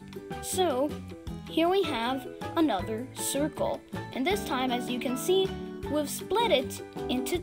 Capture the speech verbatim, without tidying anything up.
So, here we have another circle. And this time, as you can see, we've split it into